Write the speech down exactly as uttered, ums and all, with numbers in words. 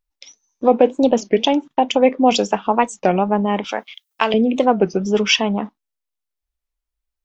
Wobec niebezpieczeństwa człowiek może zachować stalowe nerwy, ale nigdy wobec wzruszenia.